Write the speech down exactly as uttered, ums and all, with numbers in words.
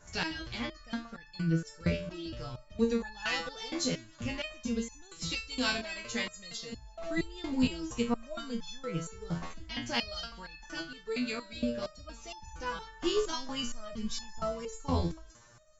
style, and comfort in this great vehicle. With a reliable engine connected to a smooth shifting automatic transmission, premium wheels give a more luxurious look. Anti-lock brakes help you bring your vehicle to a safe stop. He's always hot and she's always cold.